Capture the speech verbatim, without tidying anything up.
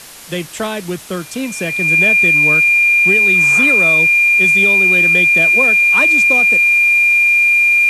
They've tried with thirteen seconds, and that didn't work. Really, zero is the only way to make that work. I just thought that